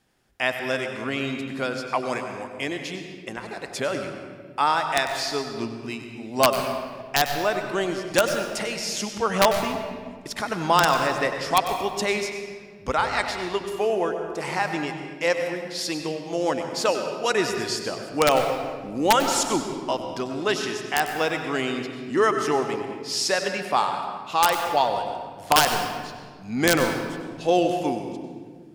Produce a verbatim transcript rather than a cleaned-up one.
Athletic greens because I wanted more energy, and I gotta tell you, I absolutely love it. Athletic greens doesn't taste super healthy. It's kind of mild, has that tropical taste, but I actually look forward to having it every single morning. So what is this stuff? Well, one scoop of delicious athletic greens, you're absorbing seventy-five high quality vitamins, minerals, whole foods,